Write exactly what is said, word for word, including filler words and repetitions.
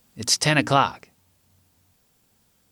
It's ten o'clock.